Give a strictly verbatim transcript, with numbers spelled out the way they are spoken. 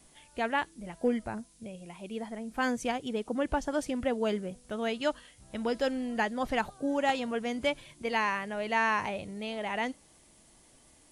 que habla de la culpa, de las heridas de la infancia y de cómo el pasado siempre vuelve. Todo ello envuelto en la atmósfera oscura y envolvente de la novela eh, negra.